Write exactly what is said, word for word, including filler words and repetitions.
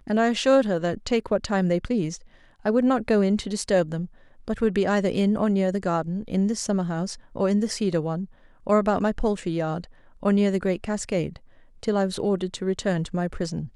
and I assured her that, take what time they pleased, I would not go in to disturb them, but would be either in or near the garden, in this summer-house, or in the cedar one, or about my poultry-yard, or near the great cascade, till I was ordered to return to my prison.